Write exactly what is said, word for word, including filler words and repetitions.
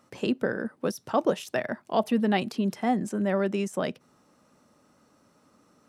paper was published there all through the nineteen tens. And there were these like